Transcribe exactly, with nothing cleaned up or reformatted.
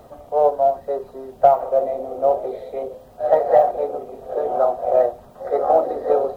Ô mon Jésus, pardonnez-nous nos péchés, préservez-nous du feu de l'enfer, et conduisez au